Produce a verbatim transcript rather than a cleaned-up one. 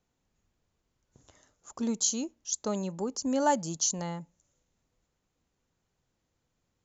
включи что нибудь мелодичное